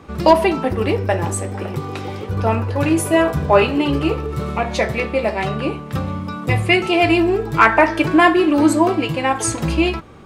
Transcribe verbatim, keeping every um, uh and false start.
Perfect bhature बना सकते हैं। तो हम थोड़ी सा ऑयल लेंगे और चकले पे लगाएंगे। मैं फिर कह रही हूँ, आटा कितना भी लूज हो लेकिन आप सूखे